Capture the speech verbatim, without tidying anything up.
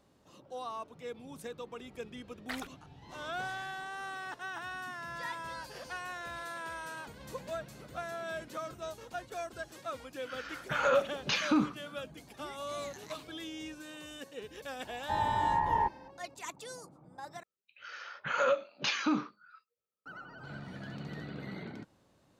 ओ आपके मुंह से तो बड़ी गंदी बदबू। छोड़ दो, छोड़ दो, मुझे मत दिखाओ, मुझे मत दिखाओ प्लीज। चाचू मगर